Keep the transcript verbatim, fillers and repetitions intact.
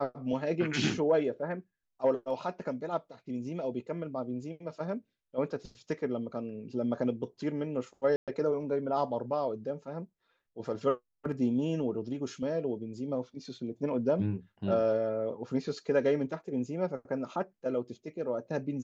مهاجم شويه فاهم، او لو حتى كان بيلعب تحت بنزيما او بيكمل مع بنزيما فاهم. لو انت تفتكر لما كان لما كانت بتطير منه شويه كده ويقوم جاي ملعب اربعه قدام فاهم، وفالفيردي يمين ورودريجو شمال وبنزيما وفينيسيوس الاثنين قدام. مم. مم. آه وفينيسيوس كده جاي من تحت بنزيما، فكان حتى لو تفتكر وقتها بنزيما